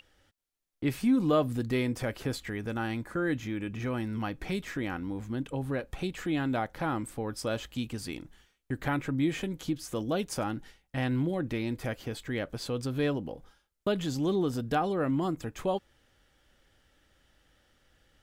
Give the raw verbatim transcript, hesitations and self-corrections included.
If you love the Day in Tech History, then I encourage you to join my Patreon movement over at patreon.com forward slash Geekazine. Your contribution keeps the lights on and more Day in Tech History episodes available. Pledge as little as a dollar a month or twelve